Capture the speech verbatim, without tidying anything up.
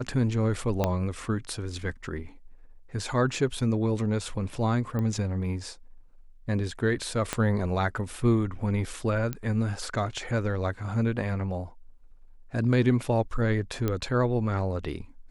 to enjoy for long the fruits of his victory, his hardships in the wilderness when flying from his enemies, and his great suffering and lack of food when he fled in the Scotch heather like a hunted animal, had made him fall prey to a terrible malady,